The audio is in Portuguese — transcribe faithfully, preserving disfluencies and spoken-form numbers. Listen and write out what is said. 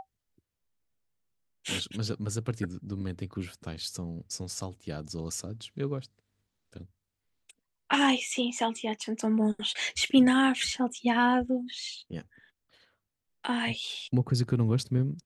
Mas, mas, mas a partir do do momento em que os vegetais são, são salteados ou assados, eu gosto. Pronto. Ai, sim, salteados são tão bons. Espinafres salteados. Yeah. Ai, Uma coisa que eu não gosto mesmo